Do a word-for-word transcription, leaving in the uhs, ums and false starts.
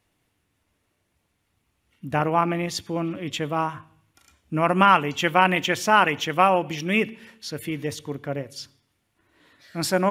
Dar oamenii spun, e ceva normal, e ceva necesar, e ceva obișnuit să fii descurcăreț. Însă în